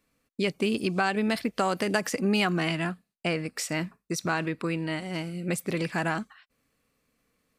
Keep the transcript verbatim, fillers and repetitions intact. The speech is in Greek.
Γιατί η Barbie μέχρι τότε, εντάξει, μία μέρα έδειξε της Barbie που είναι ε, μες στην τρελή χαρά.